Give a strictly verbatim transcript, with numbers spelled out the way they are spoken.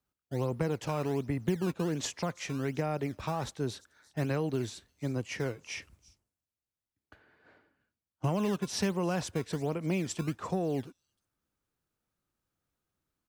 Although a better title would be Biblical Instruction Regarding Pastors and Elders in the Church. I want to look at several aspects of what it means to be called